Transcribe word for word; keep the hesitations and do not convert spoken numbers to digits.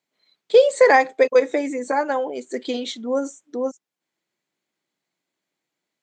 Quem será que pegou e fez isso? "Ah não, isso aqui enche duas duas"